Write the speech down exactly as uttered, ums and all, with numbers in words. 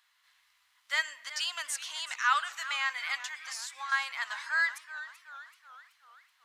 Then the demons came out of the man and entered the swine, and the herds